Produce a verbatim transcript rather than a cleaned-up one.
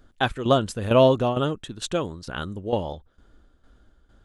After lunch they had all gone out to the stones and the wall.